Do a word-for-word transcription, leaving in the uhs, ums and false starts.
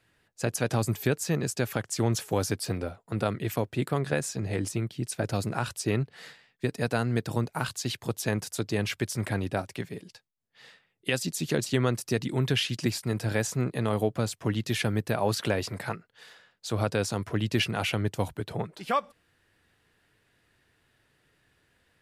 Seit zweitausendvierzehn ist er Fraktionsvorsitzender und am E V P-Kongress in Helsinki zweitausendachtzehn wird er dann mit rund achtzig Prozent zu deren Spitzenkandidat gewählt. Er sieht sich als jemand, der die unterschiedlichsten Interessen in Europas politischer Mitte ausgleichen kann. So hat er es am politischen Aschermittwoch betont. Ich hab